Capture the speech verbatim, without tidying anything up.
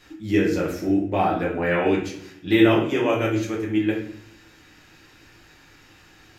የዘርፉ ባለሙያዎች። ሌላው የዋጋ ግሽበት የሚለ